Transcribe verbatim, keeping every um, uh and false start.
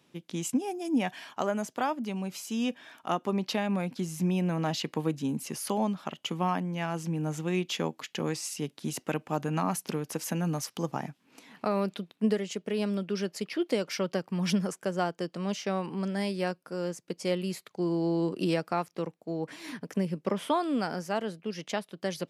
Якісь ні-ні-ні. Але насправді ми всі а, помічаємо якісь зміни у нашій поведінці: сон, харчування, зміна звичок, щось, якісь перепади настрою. Це все на нас впливає. Тут, до речі, приємно дуже це чути, якщо так можна сказати, тому що мене як спеціалістку і як авторку книги про сон зараз дуже часто теж запитують,